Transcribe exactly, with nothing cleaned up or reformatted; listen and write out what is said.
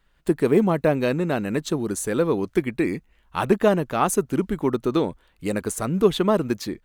ஒத்துக்கவே மாட்டாங்கன்னு நான் நனைச்ச ஒரு செலவ ஒத்துக்கிட்டு அதுக்கான காச திருப்பி கொடுத்ததும் எனக்கு சந்தோஷமா இருந்துச்சு.